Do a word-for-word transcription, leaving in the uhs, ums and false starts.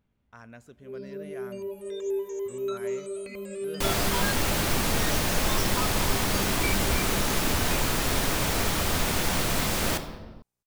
อ่านหนังสือพิมพ์วันนี้หรือยังรู้ไหมเรื่อง